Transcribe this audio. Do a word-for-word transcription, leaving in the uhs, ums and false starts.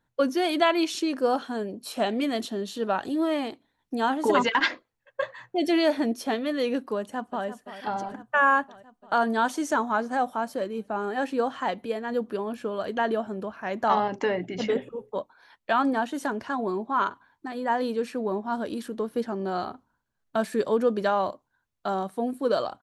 我觉得意大利是一个很全面的城市吧，因为你要是想，国家。那就是很全面的一个国家，不好意思，嗯它呃，你要是想滑雪，它有滑雪的地方；要是有海边，那就不用说了，意大利有很多海岛，嗯，对，的特别确。舒服。然后你要是想看文化，那意大利就是文化和艺术都非常的，呃，属于欧洲比较呃丰富的了。